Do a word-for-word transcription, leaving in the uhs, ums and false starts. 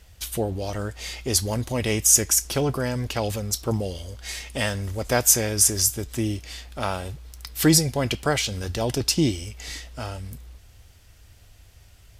for water is one point eight six kilogram kelvins per mole, and what that says is that the uh, freezing point depression, the delta T, um,